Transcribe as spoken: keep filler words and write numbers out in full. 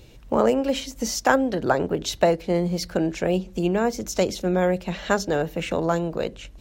While English is the standard language spoken in his country, the United States of America has no official language.